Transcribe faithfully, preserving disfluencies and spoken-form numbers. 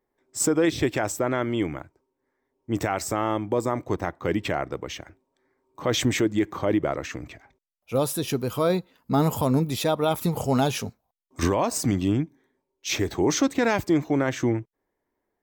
صدای شکستنم می اومد. می ترسم بازم کتک کاری کرده باشن. کاش می شد یه کاری براشون کرد. راستشو بخوای من و خانوم دیشب رفتیم خونهشون. راست میگین؟ چطور شد که رفتین خونهشون؟